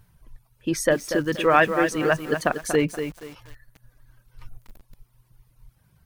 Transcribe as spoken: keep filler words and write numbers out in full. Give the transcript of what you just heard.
he said to the driver as he left the taxi.